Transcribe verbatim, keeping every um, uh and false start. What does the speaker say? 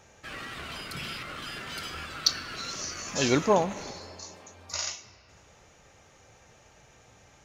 Ah, ils veulent pas, hein.